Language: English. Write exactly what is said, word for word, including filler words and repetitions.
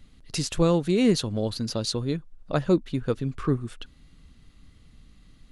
It is twelve years or more since I saw you. I hope you have improved.